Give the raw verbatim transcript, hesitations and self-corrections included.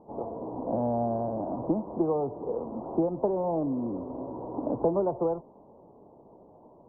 Eh, sí, digo, siempre tengo la suerte